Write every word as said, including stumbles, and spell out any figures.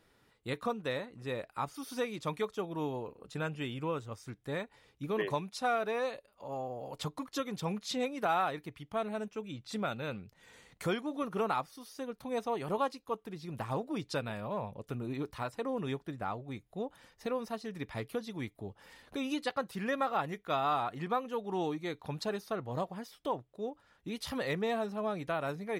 예컨대 이제 압수수색이 전격적으로 지난주에 이루어졌을 때 이건 네. 검찰의 어, 적극적인 정치 행위다 이렇게 비판을 하는 쪽이 있지만은 결국은 그런 압수수색을 통해서 여러 가지 것들이 지금 나오고 있잖아요. 어떤 의혹, 다 새로운 의혹들이 나오고 있고 새로운 사실들이 밝혀지고 있고 그러니까 이게 약간 딜레마가 아닐까. 일방적으로 이게 검찰의 수사를 뭐라고 할 수도 없고 이게 참 애매한 상황이다라는 생각이